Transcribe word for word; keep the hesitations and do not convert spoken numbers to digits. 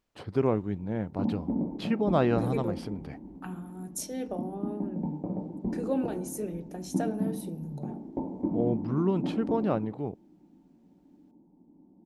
제대로 알고 있네. 맞아. 칠 번 아이언 그게 하나만 뭐, 있으면 돼. 아, 칠 번. 그것만 있으면 일단 시작은 할 수 있는 거야? 어, 물론 칠 번이 아니고